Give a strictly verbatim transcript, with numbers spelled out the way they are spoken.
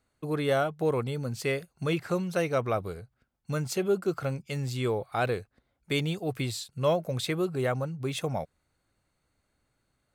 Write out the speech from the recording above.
उदालगुरिया बरनि मोनसे मैखोम जायगाब्लाबो मोनसेबो गोख्रों एनजिअ आरो बेनि अफिस न गंसेबो गैयामोन बै समाव